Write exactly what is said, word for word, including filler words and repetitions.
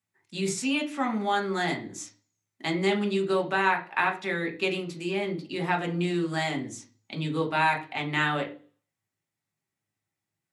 You see it from one lens, and then when you go back after getting to the end, you have a new lens, and you go back, and now it